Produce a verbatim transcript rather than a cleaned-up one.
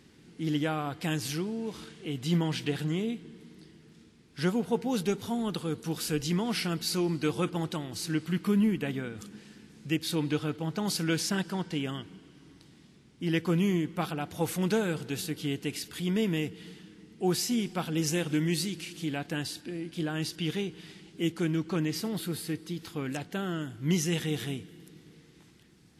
il y a quinze jours et dimanche dernier, je vous propose de prendre pour ce dimanche un psaume de repentance, le plus connu d'ailleurs, des psaumes de repentance, le cinquante et un. Il est connu par la profondeur de ce qui est exprimé, mais aussi par les airs de musique qu'il a, qu'il a inspirés et que nous connaissons sous ce titre latin « Miserere ».